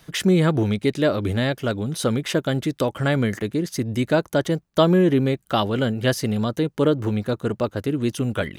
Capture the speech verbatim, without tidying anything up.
लक्ष्मी ह्या भुमिकेंतल्या अभिनयाक लागून समिक्षकांची तोखणाय मेळटकीर सिद्दीकाक ताचें तमिळ रिमेक 'कावलन' ह्या सिनेमांतय परत भुमिका करपाखातीर वेंचून काडली.